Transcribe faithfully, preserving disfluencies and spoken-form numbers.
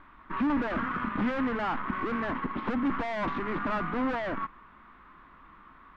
chiude, tienila in subito a sinistra due